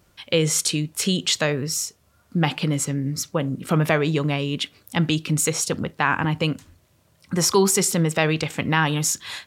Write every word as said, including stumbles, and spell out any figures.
is to teach those mechanisms when from a very young age and be consistent with that. And I think the school system is very different now. You know,